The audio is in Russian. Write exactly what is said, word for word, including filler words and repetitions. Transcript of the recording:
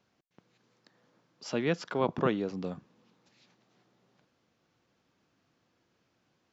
советского проезда